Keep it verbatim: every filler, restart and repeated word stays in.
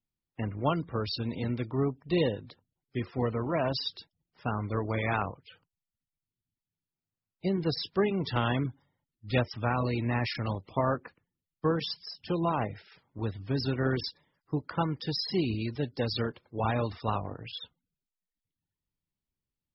and one person in the group did, before the rest found their way out. In the springtime, Death Valley National Park bursts to life with visitors who come to see the desert wildflowers.